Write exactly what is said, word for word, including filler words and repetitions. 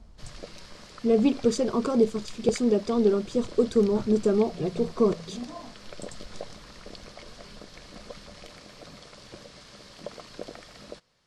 La ville possède encore des fortifications datant de l'Empire ottoman, notamment la tour Korek.